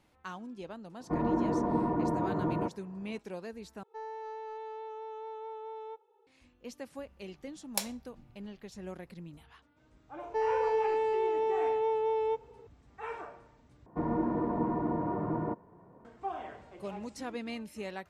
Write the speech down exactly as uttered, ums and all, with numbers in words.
Aún llevando mascarillas, estaban a menos de un metro de distancia. Este fue el tenso momento en el que se lo recriminaba. Con mucha vehemencia, el